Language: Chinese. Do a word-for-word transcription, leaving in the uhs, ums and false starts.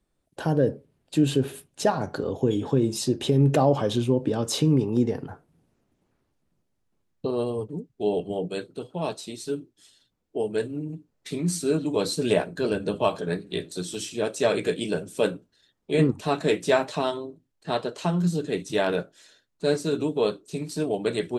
它的就是价格会会是偏高，还是说比较亲民一点呢？呃，如果我们的话，其实我们平时如果是两个人的话，可能也只是需要叫一个一人份，因为嗯它可以加汤，它的汤是可以加的。但是如果平时我们也不